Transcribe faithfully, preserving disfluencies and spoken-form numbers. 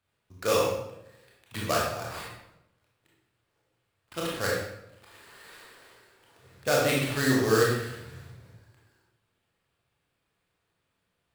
go do life by. Let's pray. God, thank you for your word.